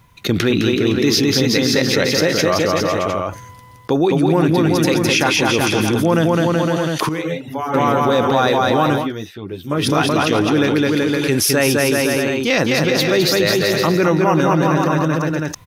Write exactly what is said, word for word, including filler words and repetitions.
completely, completely disciplined, et cetera, et cetera. But what but you want to do is take the shackles off them. You want to create an environment whereby one of your midfielders, most likely Joe Willock, can say, yeah, there's a bit of space there. I'm going to run it.